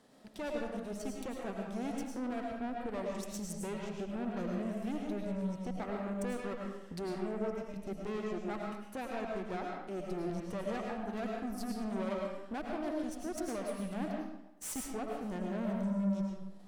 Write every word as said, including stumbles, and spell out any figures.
Cadre du dossier Qatargate, on apprend que la justice belge demande la levée de l'immunité parlementaire de l'eurodéputé belge Marc Tarabella et de l'italien Andrea Cozzolino. Ma première question serait la suivante. C'est quoi finalement une immunité ?